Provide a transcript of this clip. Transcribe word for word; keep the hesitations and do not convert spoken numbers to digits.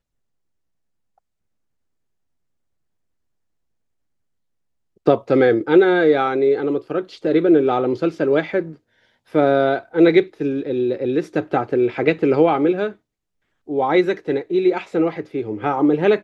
طب تمام، انا يعني انا ما اتفرجتش تقريبا الا على مسلسل واحد. فانا جبت ال ال الليسته بتاعت الحاجات اللي هو عاملها، وعايزك تنقي لي احسن واحد فيهم. هعملها لك